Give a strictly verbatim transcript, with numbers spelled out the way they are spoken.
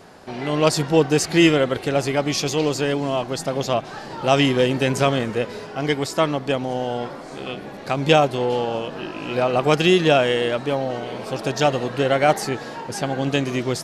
Non la si può descrivere perché la si capisce solo se uno questa cosa la vive intensamente. Anche quest'anno abbiamo eh, cambiato la quadriglia e abbiamo sorteggiato con due ragazzi e siamo contenti di,